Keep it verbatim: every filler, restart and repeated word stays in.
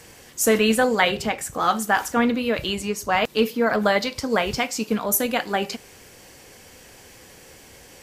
So these are latex gloves. That's going to be your easiest way. If you're allergic to latex, you can also get latex